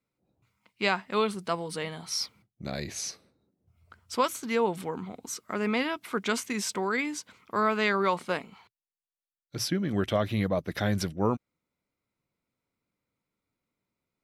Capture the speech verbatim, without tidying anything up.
Yeah, it was the Devil's Anus. Nice. So what's the deal with wormholes? Are they made up for just these stories, or are they a real thing? Assuming we're talking about the kinds of worm